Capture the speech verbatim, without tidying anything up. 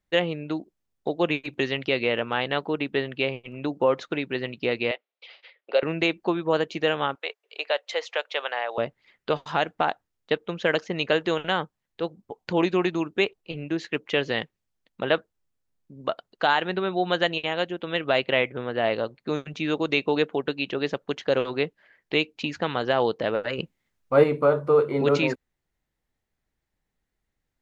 तरह हिंदुओं को रिप्रेजेंट किया गया है, रामायण को रिप्रेजेंट किया है, हिंदू गॉड्स को रिप्रेजेंट किया गया है। वरुण देव को भी बहुत अच्छी तरह वहां पे एक अच्छा स्ट्रक्चर बनाया हुआ है। तो हर पा जब तुम सड़क से निकलते हो ना, तो थोड़ी थोड़ी दूर पे हिंदू स्क्रिप्चर्स हैं। मतलब ब- कार में तुम्हें वो मजा नहीं आएगा जो तुम्हें बाइक राइड में मजा आएगा, क्योंकि उन चीजों को देखोगे, फोटो खींचोगे, सब कुछ करोगे, तो एक चीज का मजा होता है भाई। वहीं पर तो वो चीज। इंडोनेशिया